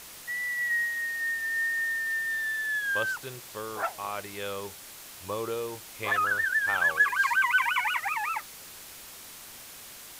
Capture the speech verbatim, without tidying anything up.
Bustin' Fur Audio, Moto Hammer Howls.